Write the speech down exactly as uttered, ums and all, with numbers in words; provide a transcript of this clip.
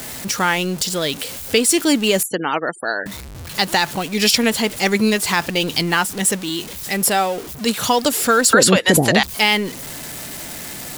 trying to, like, basically be a stenographer. At that point, you're just trying to type everything that's happening and not miss a beat. And so they called the first, first witness today. today. And